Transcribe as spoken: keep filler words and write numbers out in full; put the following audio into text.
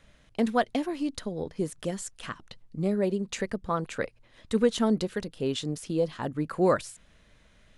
And whatever he told, his guests capped, narrating trick upon trick, to which on different occasions he had had recourse.